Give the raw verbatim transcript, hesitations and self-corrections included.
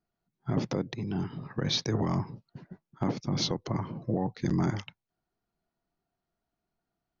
After dinner, rest a while. After supper, walk a mile.